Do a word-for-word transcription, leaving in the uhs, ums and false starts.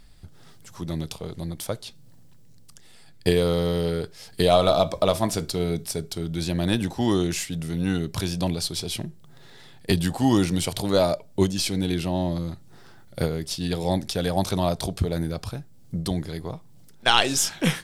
du coup, dans notre, dans notre fac. Et, euh, et à, la, à la fin de cette, de cette deuxième année, du coup, euh, je suis devenu président de l'association. Et du coup, euh, je me suis retrouvé à auditionner les gens euh, euh, qui, rentrent, qui allaient rentrer dans la troupe l'année d'après, dont Grégoire. Nice.